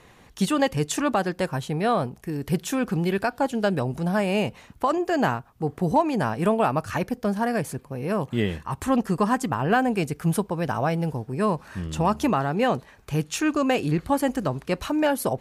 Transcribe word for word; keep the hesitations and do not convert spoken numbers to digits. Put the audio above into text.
기존에 대출을 받을 때 가시면 그 대출 금리를 깎아준다는 명분 하에 펀드나 뭐 보험이나 이런 걸 아마 가입했던 사례가 있을 거예요. 예. 앞으로는 그거 하지 말라는 게 이제 금소법에 나와 있는 거고요. 음. 정확히 말하면 대출금의 일 퍼센트 넘게 판매할 수